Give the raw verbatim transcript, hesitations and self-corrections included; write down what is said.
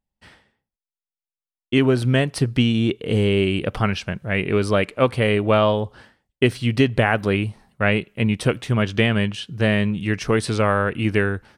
it was meant to be a, a punishment, right? It was like, okay, well, if you did badly, right, and you took too much damage, then your choices are either